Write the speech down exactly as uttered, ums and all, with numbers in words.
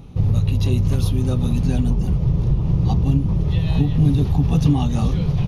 बाकीच्या इतर सुविधा बघितल्यानंतर आपण खूप म्हणजे खूपच मागे आहोत.